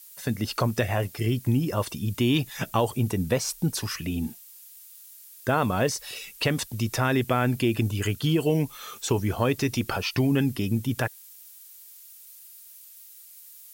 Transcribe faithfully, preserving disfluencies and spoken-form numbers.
Hoffentlich kommt der Herr Grieg nie auf die Idee, auch in den Westen zu fliehen. Damals kämpften die Taliban gegen die Regierung, so wie heute die Pashtunen gegen die